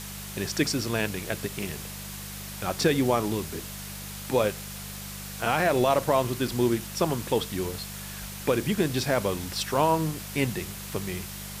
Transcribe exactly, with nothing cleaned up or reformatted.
and it sticks its landing at the end. And I'll tell you why in a little bit. But I had a lot of problems with this movie, some of them close to yours. But if you can just have a strong ending for me,